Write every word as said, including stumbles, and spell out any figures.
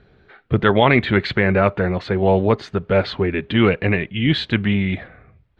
But they're wanting to expand out there, and they'll say, well, what's the best way to do it? And it used to be